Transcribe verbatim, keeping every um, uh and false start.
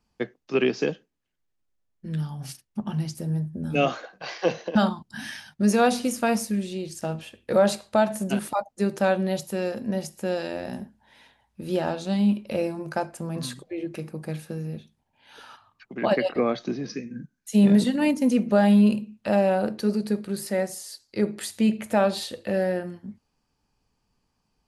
O que é que poderia ser? Não, honestamente não. Não. Não, mas eu acho que isso vai surgir, sabes? Eu acho que parte do Ah, facto de eu estar nesta, nesta viagem é um bocado também hum. descobrir o que é que eu quero fazer. Descobrir o que é que Olha, gostas e assim, né? sim, mas Yeah. eu não entendi bem ah, todo o teu processo. Eu percebi que estás, ah,